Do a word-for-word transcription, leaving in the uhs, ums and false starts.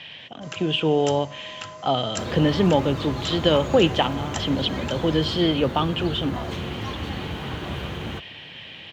譬如说，呃，可能是某个组织的会长啊，什么什么的，或者是有帮助什么